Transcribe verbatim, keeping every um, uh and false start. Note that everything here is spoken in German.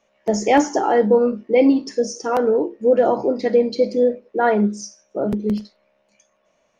Das erste Album "Lenny Tristano" wurde auch unter dem Titel "Lines" veröffentlicht.